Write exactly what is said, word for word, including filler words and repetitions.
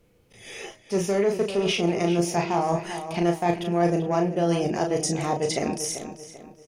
Desertification in the Sahel can affect more than one billion of its inhabitants.